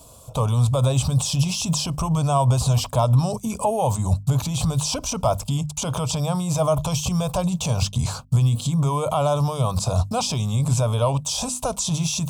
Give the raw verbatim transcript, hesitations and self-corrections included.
W laboratorium zbadaliśmy trzydzieści trzy próby na obecność kadmu i ołowiu. Wykryliśmy trzy przypadki z przekroczeniami zawartości metali ciężkich. Wyniki były alarmujące. Naszyjnik zawierał trzysta trzydzieści